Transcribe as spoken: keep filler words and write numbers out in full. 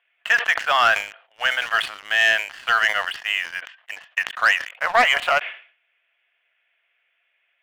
Statistics on women versus men serving overseas is it's crazy. Right, you're